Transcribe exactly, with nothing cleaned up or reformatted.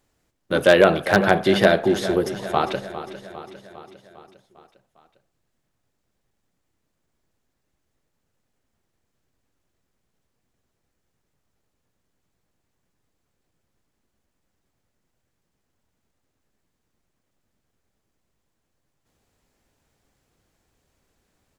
那再让你看看接下来故事会怎么发展。